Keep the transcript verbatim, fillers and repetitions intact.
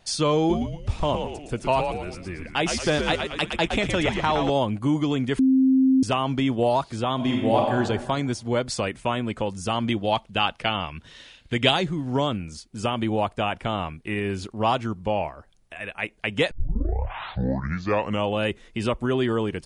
so pumped to talk to this dude. I spent, I, I, I can't tell you how long Googling different zombie walk, zombie walkers. I find this website finally called zombie walk dot com. The guy who runs zombie walk dot com is Roger Barr. I, I, I get he's out in L A. He's up really early to